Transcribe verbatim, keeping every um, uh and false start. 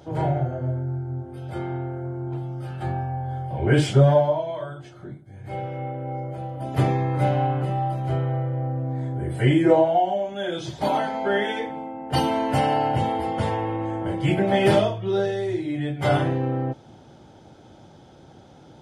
Oh, it starts creeping. They feed on this heartbreak and keeping me up late at night.